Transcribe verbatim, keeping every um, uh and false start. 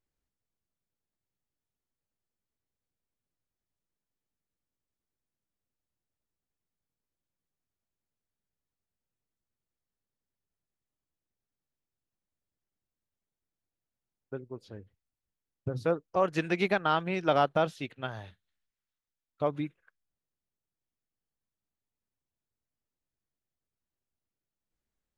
बिल्कुल सही। दरअसल और जिंदगी का नाम ही लगातार सीखना है। कभी।